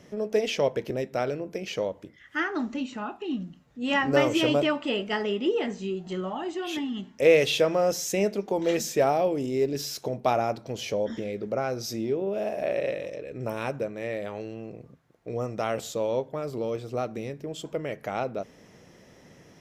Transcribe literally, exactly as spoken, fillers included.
Não tem shopping, aqui na Itália não tem shopping. Ah, não tem shopping? E a, não, mas chama... e aí tem o quê? Galerias de, de loja ou nem? É, chama centro comercial e eles, comparado com o shopping aí do Brasil, é nada, né? É um, um andar só com as lojas lá dentro e um supermercado.